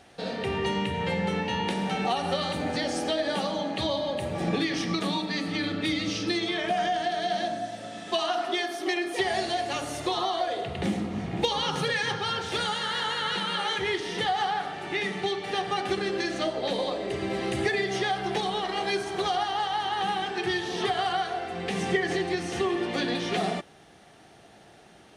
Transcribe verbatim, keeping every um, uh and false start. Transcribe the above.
Здесь эти судьбы лежат.